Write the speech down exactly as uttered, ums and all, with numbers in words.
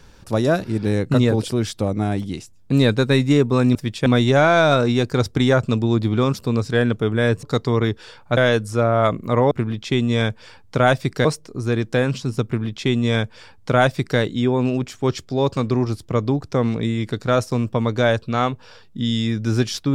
твоя или как Нет. получилось, что она есть? Нет, эта идея была не отвечая моя. Я как раз приятно был удивлен, что у нас реально появляется, который отвечает за рост, привлечение трафика, рост, за ретеншн, за привлечение трафика, и он очень, очень плотно дружит с продуктом, и как раз он помогает нам, и зачастую